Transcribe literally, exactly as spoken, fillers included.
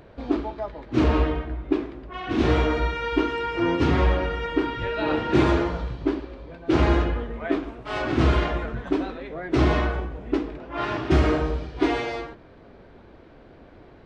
Poco a poco.